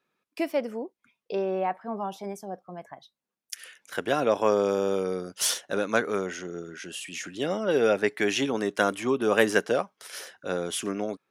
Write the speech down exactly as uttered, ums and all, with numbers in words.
Que faites-vous ? Et après, on va enchaîner sur votre court-métrage. Très bien, alors euh, eh ben, moi, euh, je, je suis Julien. Euh, avec Gilles, on est un duo de réalisateurs euh, sous le nom